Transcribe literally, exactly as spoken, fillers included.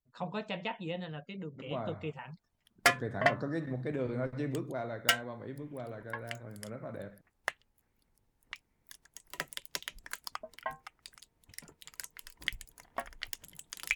không có tranh chấp gì hết nên là cái đường Đúng kẻ cực rồi, kỳ thẳng. cực kỳ thẳng, mà có cái một cái đường thôi, chứ bước qua là ra, qua Mỹ bước qua là ra thôi, mà rất là đẹp.